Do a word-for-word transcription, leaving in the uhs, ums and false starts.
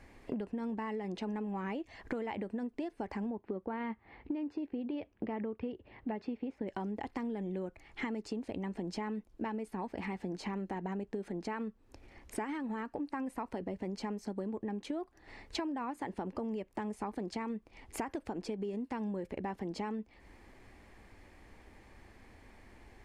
được nâng ba lần trong năm ngoái, rồi lại được nâng tiếp vào tháng một vừa qua, nên chi phí điện, ga đô thị và chi phí sưởi ấm đã tăng lần lượt hai mươi chín phẩy năm phần trăm, ba mươi sáu phẩy hai phần trăm và ba mươi tư phần trăm. Giá hàng hóa cũng tăng sáu phẩy bảy phần trăm so với một năm trước, trong đó sản phẩm công nghiệp tăng sáu phần trăm, giá thực phẩm chế biến tăng mười phẩy ba phần trăm.